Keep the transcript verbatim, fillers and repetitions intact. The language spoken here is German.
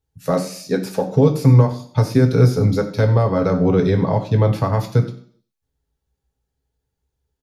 was jetzt vor kurzem noch passiert ist, im September, weil da wurde eben auch jemand verhaftet.